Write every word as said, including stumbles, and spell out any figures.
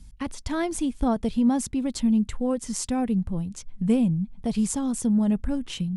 At times he thought that he must be returning towards his starting point, then that he saw someone approaching.